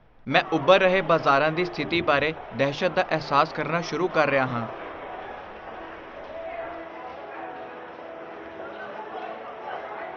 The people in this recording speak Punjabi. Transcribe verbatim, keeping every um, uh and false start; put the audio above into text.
ਮੈਂ ਉੱਭਰ ਰਹੇ ਬਾਜ਼ਾਰਾਂ ਦੀ ਸਥਿਤੀ ਬਾਰੇ ਦਹਿਸ਼ਤ ਦਾ ਅਹਿਸਾਸ ਕਰਨਾ ਸ਼ੁਰੂ ਕਰ ਰਿਹਾ ਹਾਂ।